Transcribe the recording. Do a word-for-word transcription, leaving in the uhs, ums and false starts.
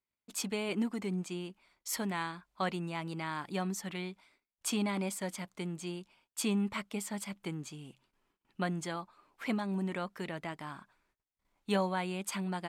집에 누구든지 소나 어린 양이나 염소를 진 안에서 잡든지 진 밖에서 잡든지 먼저 회막문으로 끌어다가 여호와의 장막